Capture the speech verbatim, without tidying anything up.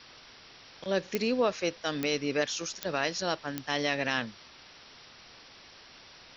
L'actriu ha fet també diversos treballs a la pantalla gran.